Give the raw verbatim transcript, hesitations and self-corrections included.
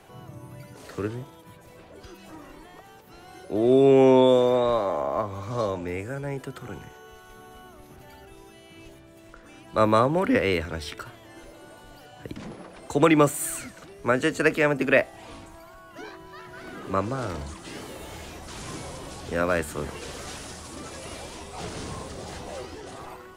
これね。おー、メガナイト取るね。まあ守りゃええ話か。はい、こもります。マジャチだけやめてくれ。ままあやばいそうだ。